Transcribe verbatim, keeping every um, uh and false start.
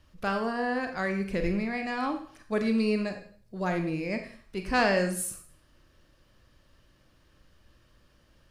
Bella, are you kidding me right now? What do you mean, why me? Because